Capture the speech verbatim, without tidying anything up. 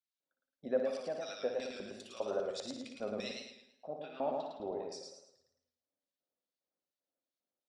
Il aborde quatre périodes de l'histoire de la musique nommées Continental Louise.